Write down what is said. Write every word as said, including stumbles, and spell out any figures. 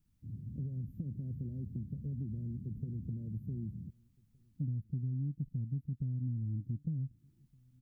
around full population for everyone returning from overseas। Doctor ਜਾਈਏ ਕਿ ਸਾਬਤ ਸਰਕਾਰ ਨੇ ਐਲਾਨ ਕੀਤਾ